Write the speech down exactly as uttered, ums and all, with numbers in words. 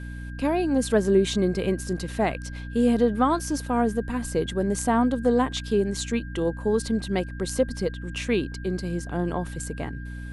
Carrying this resolution into instant effect, he had advanced as far as the passage when the sound of the latchkey in the street door caused him to make a precipitate retreat into his own office again.